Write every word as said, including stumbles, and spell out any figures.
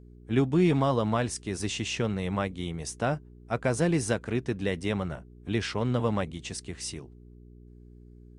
Любые мало-мальски защищенные магией места оказались закрыты для демона, лишенного магических сил.